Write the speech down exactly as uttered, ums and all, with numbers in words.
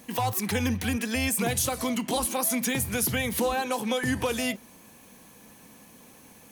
Die Warzen können Blinde lesen, ein Schlag und du brauchst Synthesen, deswegen vorher nochmal überlegen.